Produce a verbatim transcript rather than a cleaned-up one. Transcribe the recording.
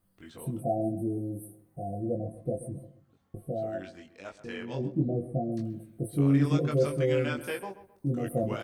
Please hold. Challenges, uh, we're gonna discuss this. So here's the F table. You might find. So how do you look up something in an F table? Good question.